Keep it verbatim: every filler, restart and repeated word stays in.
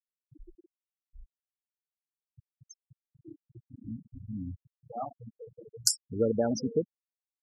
Is that a balancing trick?